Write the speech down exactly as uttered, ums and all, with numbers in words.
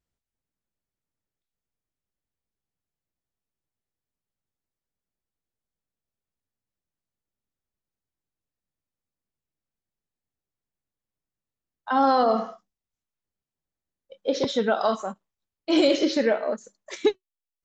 اه، ايش ايش الرقاصة. ايش ايش الرقاصة.